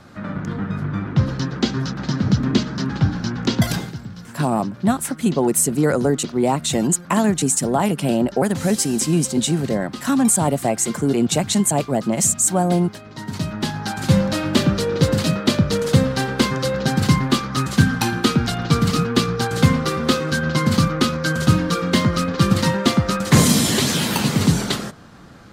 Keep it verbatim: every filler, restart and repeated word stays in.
Calm, not for people with severe allergic reactions, allergies to lidocaine, or the proteins used in Juvederm. Common side effects include injection site redness, swelling,